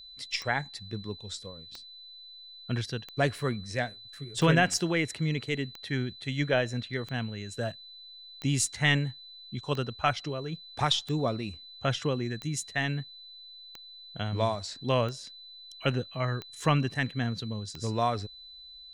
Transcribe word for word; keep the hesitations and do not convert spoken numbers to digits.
to track to biblical stories. Understood. Like for example. So, and that's the way it's communicated to to you guys and to your family, is that these ten, you called it the Pashtu Ali? Pashtu Ali. Pashtu Ali, that these ten um, laws laws are the are from the Ten Commandments of Moses. The laws.